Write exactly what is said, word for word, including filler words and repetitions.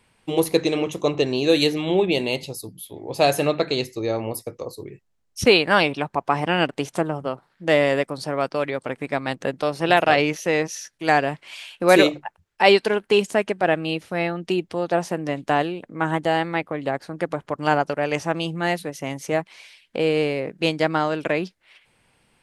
Su música tiene mucho contenido y es muy bien hecha. Su, su- o sea, se nota que ella ha estudiado música toda su vida. Sí, no, y los papás eran artistas los dos, de, de conservatorio prácticamente. Entonces la Exacto. raíz es clara. Y bueno, Sí, hay otro artista que para mí fue un tipo trascendental, más allá de Michael Jackson, que pues por la naturaleza misma de su esencia, eh, bien llamado el rey.